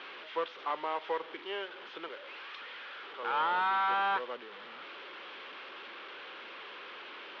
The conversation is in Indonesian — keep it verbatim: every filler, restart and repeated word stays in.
First sama fourth pick-nya seneng gak? Kalau ah. tadi